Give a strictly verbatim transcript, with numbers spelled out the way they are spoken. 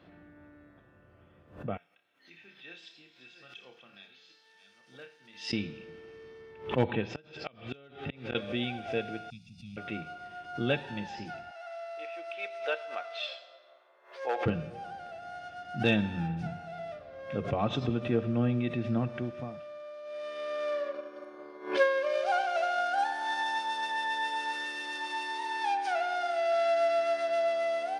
But if you just keep this much openness, let me see. Okay, such absurd things are being said with such authority, let me see. If you keep that much open, then the possibility of knowing it is not too far.